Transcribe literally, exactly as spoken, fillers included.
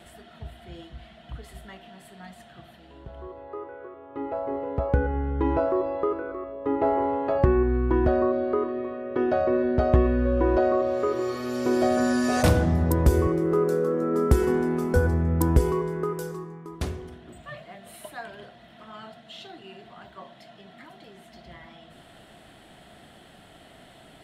It's the coffee. Chris is making us a nice coffee. Right then, so I'll show you what I got in Aldi's today.